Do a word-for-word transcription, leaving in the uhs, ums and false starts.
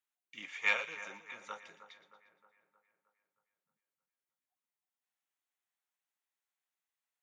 Die Pferde sind gesattelt.